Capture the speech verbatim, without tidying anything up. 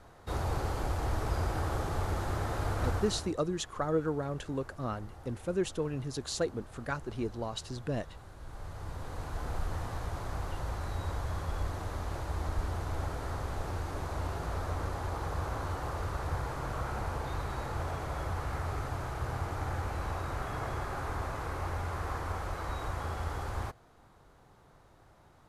At this, the others crowded around to look on, and Featherstone in his excitement forgot that he had lost his bet.